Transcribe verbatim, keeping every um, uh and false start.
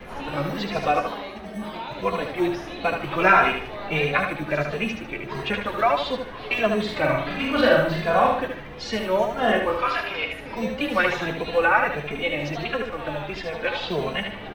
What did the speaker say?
una musica barocca forme più particolari e anche più caratteristiche. Il concerto grosso e la musica rock. Che cos'è la musica rock se non qualcosa che continua a essere popolare perché viene eseguita di fronte a moltissime persone